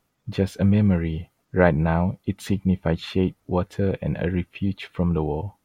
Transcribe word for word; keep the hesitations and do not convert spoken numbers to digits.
Just a memory; right now it signifies shade, water and a refuge from the war.